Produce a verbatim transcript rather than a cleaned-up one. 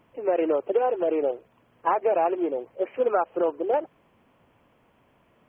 መሪ ነው፣ ትዳር መሪ ነው፣ ሀገር አልሚ ነው። እሱን ማፍረውብናል።